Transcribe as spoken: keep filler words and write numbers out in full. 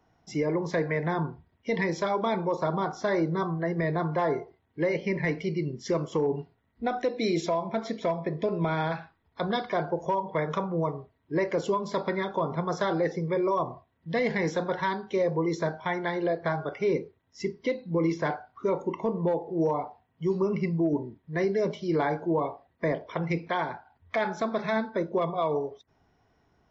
เสียลงใส่แม่น้าเฮ็ดให้ชาวบ้านบ่สามารถใช้น้าในแม่น้าได้และเฮ็ดให้ที่ดินเสื่อมโทรมนับแต่ปีสองพันสิบสองเป็นต้นมาอำนาจการปกครองแขวงขมวนและกระทรวงทรัพยากรธรรมชาติและสิ่งแวดล้อมได้ให้สัมปทานแก่บริษัทภายในและต่างประเทศสิบเจ็ดบริษัทเพื่อขุดค้นบ่อกัวอยู่เมืองหินบูนในเนื้อที่หลายกว่า แปดพัน เฮกตาร์การสัมปทานไปกวมเอา